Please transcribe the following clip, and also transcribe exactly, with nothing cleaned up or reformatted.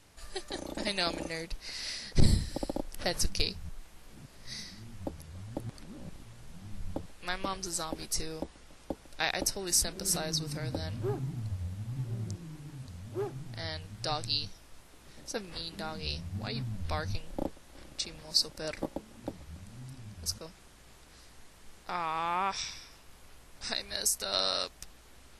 I know I'm a nerd. That's okay. My mom's a zombie too. I, I totally sympathize with her then. And doggy. It's a mean doggy. Why are you barking? Chimoso perro. Let's go. Ah, I messed up.